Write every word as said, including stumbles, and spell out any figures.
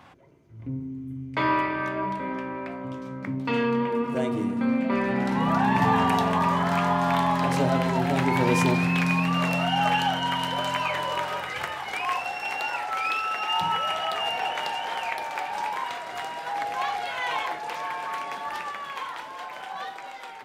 Thank you. Thanks for having me. Thank you for listening.